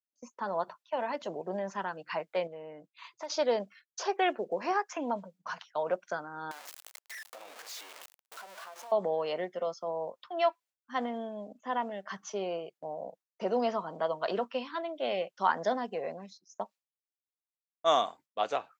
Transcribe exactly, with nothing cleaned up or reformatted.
파키스탄어와 터키어를 할 줄 모르는 사람이 갈 때는 사실은 책을 보고 회화책만 보고 가기가 어렵잖아. 그치. 가서 뭐 예를 들어서 통역하는 사람을 같이 뭐 대동해서 간다던가 이렇게 하는 게 더 안전하게 여행할 수 있어? 어, 맞아.